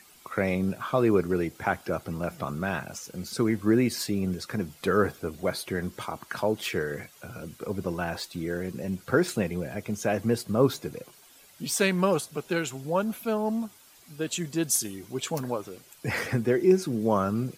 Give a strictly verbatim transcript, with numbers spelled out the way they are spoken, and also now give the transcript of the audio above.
Crane, Hollywood really packed up and left en masse. And so we've really seen this kind of dearth of Western pop culture uh, over the last year. And, and personally, anyway, I can say I've missed most of it. You say most, but there's one film that you did see. Which one was it? There is one.